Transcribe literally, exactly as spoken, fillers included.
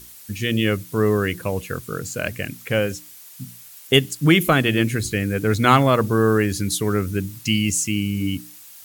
Virginia brewery culture for a second, because it's we find it interesting that there's not a lot of breweries in sort of the D C